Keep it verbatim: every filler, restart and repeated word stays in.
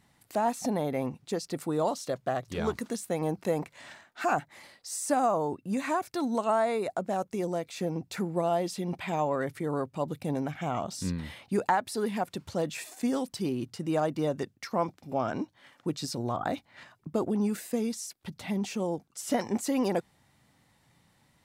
fascinating, just if we all step back to yeah. look at this thing and think, huh, so you have to lie about the election to rise in power if you're a Republican in the House. Mm. You absolutely have to pledge fealty to the idea that Trump won, which is a lie. But when you face potential sentencing in a